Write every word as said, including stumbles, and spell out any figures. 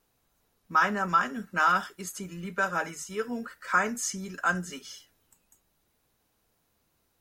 Meiner Meinung nach ist die Liberalisierung kein Ziel an sich.